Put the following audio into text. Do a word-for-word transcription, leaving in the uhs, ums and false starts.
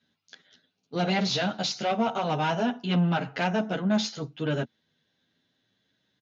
La verge es troba elevada i emmarcada per una estructura de pedra.